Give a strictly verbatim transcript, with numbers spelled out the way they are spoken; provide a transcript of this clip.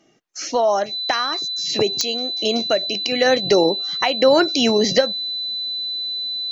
For task switching in particular though, I don't use the